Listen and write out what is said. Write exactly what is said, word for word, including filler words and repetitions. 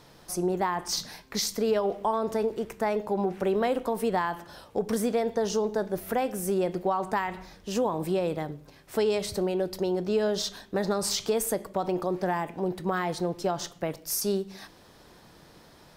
Proximidades, que estreou ontem e que tem como primeiro convidado o presidente da Junta de Freguesia de Gualtar, João Vieira. Foi este o Minuto Minho de hoje, mas não se esqueça que pode encontrar muito mais num quiosque perto de si.